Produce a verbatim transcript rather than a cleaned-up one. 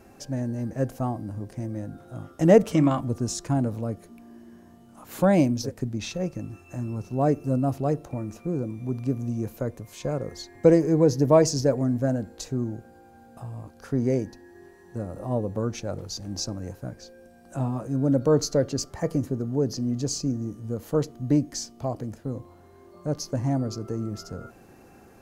This man named Ed Fountain who came in. Uh, and Ed came out with this kind of like frames that could be shaken, and with light, enough light pouring through them would give the effect of shadows. But it, it was devices that were invented to uh, create the, all the bird shadows and some of the effects. Uh, when the birds start just pecking through the woods and you just see the, the first beaks popping through, that's the hammers that they used to